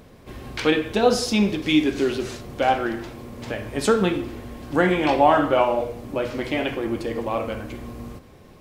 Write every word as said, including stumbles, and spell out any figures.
But it does seem to be that there's a battery thing. And certainly ringing an alarm bell, like mechanically, would take a lot of energy.